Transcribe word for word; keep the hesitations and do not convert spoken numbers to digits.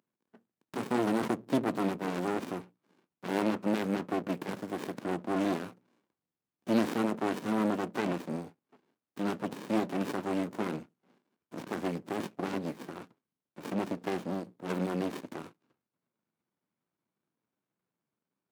καθώς δεν έχω τίποτα να παραδώσω για ένα πνεύμα που επικάθεται σε θεοπολία, είναι σαν να προαισθάνομαι το τέλος μου, την αποτυχία των εισαγωγικών, τους καθηγητές που άγγιξα, τους συμμαθητές μου που αρμονίστηκα.